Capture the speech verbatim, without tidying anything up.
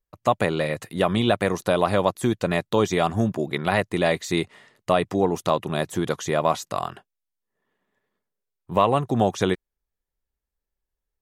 tapelleet ja millä perusteella he ovat syyttäneet toisiaan humpuukin lähettiläiksi tai puolustautuneet syytöksiä vastaan. Vallankumouksellinen